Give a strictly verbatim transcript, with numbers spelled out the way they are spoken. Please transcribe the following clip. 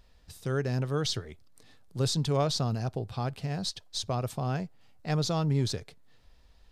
third anniversary. Listen to us on Apple Podcast, Spotify, Amazon Music.